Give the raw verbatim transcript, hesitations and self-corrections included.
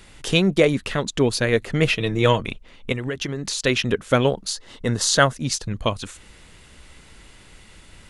King gave Count d'Orsay a commission in the army, in a regiment stationed at Valence, in the southeastern part of